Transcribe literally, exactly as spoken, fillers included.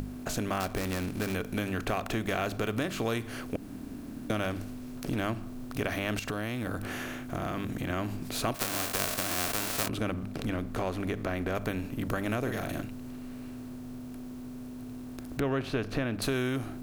in my opinion, than, the, than your top two guys. But eventually, going to, you know, get a hamstring or, um, you know, something like that's going to happen. Something's going to, you know, cause him to get banged up, and you bring another guy in. Bill Rich says ten and two.